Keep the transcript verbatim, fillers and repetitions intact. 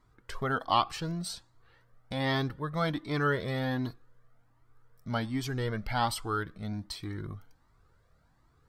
Twitter options, and we're going to enter in my username and password into